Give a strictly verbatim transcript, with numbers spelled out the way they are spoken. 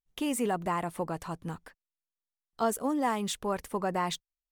Kézilabdára fogadhatnak. Az online sportfogadás